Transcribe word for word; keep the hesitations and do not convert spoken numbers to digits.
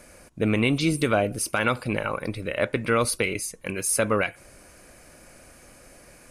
The meninges divide the spinal canal into the epidural space and the subarachnoid.